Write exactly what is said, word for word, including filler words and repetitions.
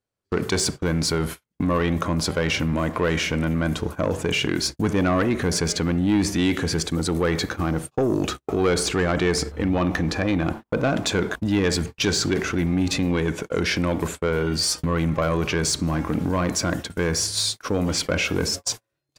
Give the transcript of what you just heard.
disciplines of marine conservation, migration, and mental health issues within our ecosystem and use the ecosystem as a way to kind of hold all those three ideas in one container. But that took years of just literally meeting with oceanographers, marine biologists, migrant rights activists, trauma specialists,